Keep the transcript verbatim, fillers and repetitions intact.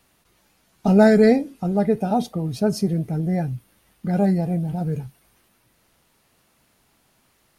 Hala ere, aldaketa asko izan ziren taldean, garaiaren arabera.